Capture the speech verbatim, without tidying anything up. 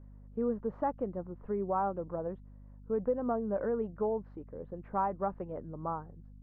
He was the second of the three Wilder brothers who had been among the early gold-seekers and tried roughing it in the mines.